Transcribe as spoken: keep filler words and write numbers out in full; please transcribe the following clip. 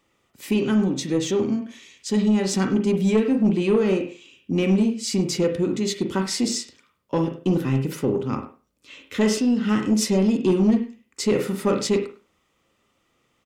finder motivationen, så hænger det sammen med det virke, hun lever af, nemlig sin terapeutiske praksis og en række foredrag. Christel har en særlig evne til at få folk til